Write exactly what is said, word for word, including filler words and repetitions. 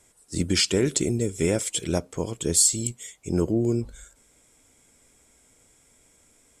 Sie bestellte in der Werft La Porte d'Essy in Rouen